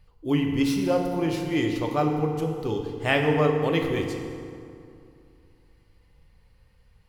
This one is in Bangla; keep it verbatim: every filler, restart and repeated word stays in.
ওই বেশি রাত করে শুয়ে সকাল পর্যন্ত হ্যাংওভার অনেক হয়েছে।